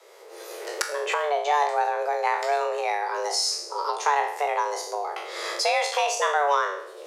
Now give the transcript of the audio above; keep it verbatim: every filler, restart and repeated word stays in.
I'm trying to judge whether I'm going to have room here on this. I'll try to fit it on this board. So here's case number one.